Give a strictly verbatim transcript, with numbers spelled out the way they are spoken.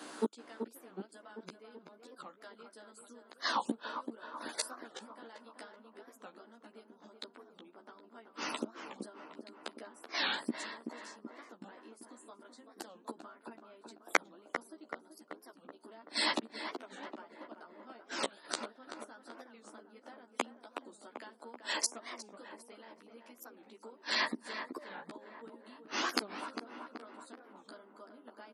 उठेका विषयमा जवाब दिँदै मन्त्री खड्काले जनस्रोत उपयोग र संरक्षणका लागि कानुनी व्यवस्था गर्न विधेयक महत्त्वपूर्ण हुने बताउनुभयो। उहाँले जलविद्युत विकास जलको क्षमता तथा यसको संरक्षण जलको बाँडफाँड न्यायोचित ढङ्गले कसरी गर्न सकिन्छ भन्ने कुरा विधेयक प्रभाव पारेको बताउनुभयो। छलफलमा सांसदहरूले संघीयता र तीन तहको सरकारको समन्वयको विषयलाई विधेयकले समेटेको जलको बहुउपयोगी संसाधन प्रदूषण कम गर्ने लगायत